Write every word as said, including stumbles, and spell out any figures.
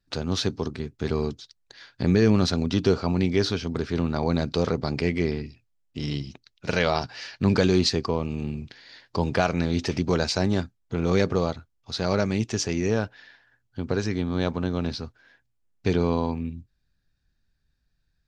O sea, no sé por qué, pero en vez de unos sanguchitos de jamón y queso, yo prefiero una buena torre panqueque y reba. Nunca lo hice con, con carne, viste, tipo lasaña, pero lo voy a probar. O sea, ahora me diste esa idea, me parece que me voy a poner con eso. Pero, mm,